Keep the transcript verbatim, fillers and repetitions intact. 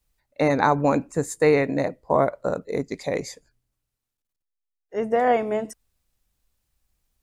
And I want to stay in that part of education. Is there a mentor